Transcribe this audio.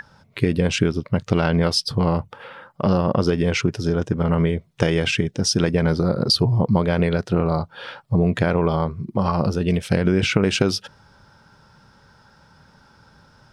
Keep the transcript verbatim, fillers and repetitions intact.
kiegyensúlyozott megtalálni azt, ha az egyensúlyt az életében, ami teljessé teszi, legyen ez a szó a magánéletről, a, a munkáról, a, a, az egyéni fejlődésről, és ez